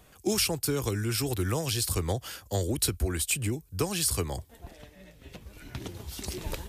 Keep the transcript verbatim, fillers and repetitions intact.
au chanteur le jour de l'enregistrement, en route pour le studio d'enregistrement.